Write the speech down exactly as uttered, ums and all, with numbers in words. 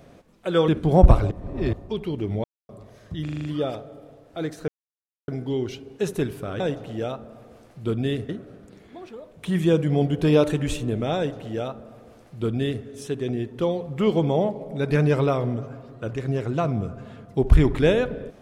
Alors, pour en parler, autour de moi, il y a à l'extrême gauche Estelle Faye, qui a donné, Bonjour. qui vient du monde du théâtre et du cinéma, et qui a donné ces derniers temps deux romans, La dernière larme, La dernière lame au pré au clair,